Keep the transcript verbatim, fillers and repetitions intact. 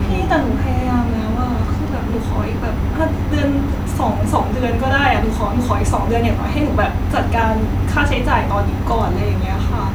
พี่แต่หนูพยายามแล้วว่าคือแบบหนูขออีกแบบเดือนสองสองเดือนก็ได้อะหนูขอหนูขออีกสองเดือนอย่างน้อยให้หนูแบบจัดการค่าใช้จ่ายตอนนี้ก่อนอะไรอย่างเงี้ยค่ะ